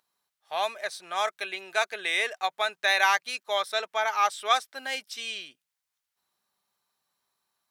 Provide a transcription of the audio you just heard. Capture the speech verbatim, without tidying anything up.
हम स्नॉर्कलिंगक लेल अपन तैराकी कौशल पर आश्वस्त नहि छी।